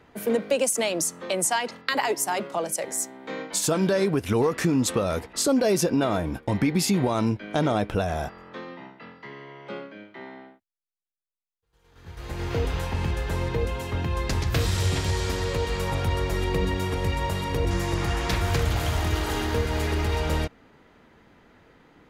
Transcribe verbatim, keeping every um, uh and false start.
From the biggest names inside and outside politics. Sunday with Laura Kuenssberg. Sundays at nine on B B C One and iPlayer.